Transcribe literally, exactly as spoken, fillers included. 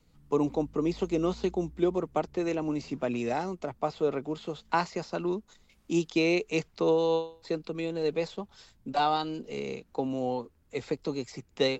por un compromiso que no se cumplió por parte de la municipalidad, un traspaso de recursos hacia salud, y que estos cientos millones de pesos daban eh, como efecto que existe